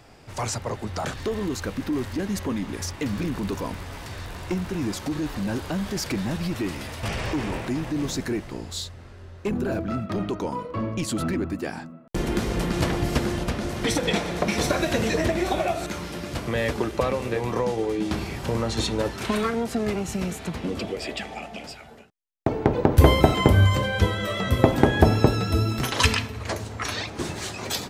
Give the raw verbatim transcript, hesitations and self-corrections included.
Farsa para ocultar. Todos los capítulos ya disponibles en Blim punto com. Entra y descubre el final antes que nadie ve. El Hotel de los Secretos. Entra a Blim punto com y suscríbete ya. ¡Estás detenido! ¡Detenido! ¡Vámonos! Me culparon de un robo y un asesinato. Omar no se merece esto. No te puedes echar para atrás ahora.